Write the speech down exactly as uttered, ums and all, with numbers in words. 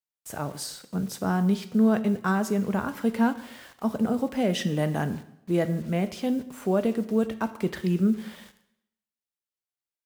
aus. Und zwar nicht nur in Asien oder Afrika, auch in europäischen Ländern werden Mädchen vor der Geburt abgetrieben,